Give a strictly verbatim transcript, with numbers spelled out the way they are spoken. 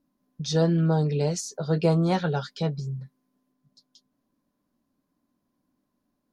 John Mangles regagnèrent leur cabine.